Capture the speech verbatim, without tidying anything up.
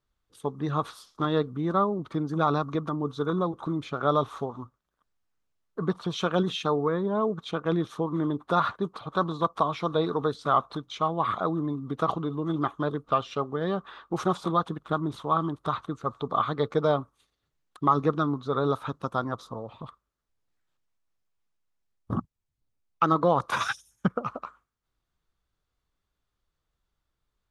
تفضيها في صينيه كبيره وبتنزلي عليها بجبنه موتزاريلا وتكوني مشغله الفرن. بتشغلي الشوايه وبتشغلي الفرن من تحت، بتحطها بالظبط عشر دقائق ربع ساعه، بتتشوح قوي، من بتاخد اللون المحمري بتاع الشوايه، وفي نفس الوقت بتكمل سواها من تحت، فبتبقى حاجه كده مع الجبنه الموتزاريلا في حته تانيه بصراحه. انا جعت.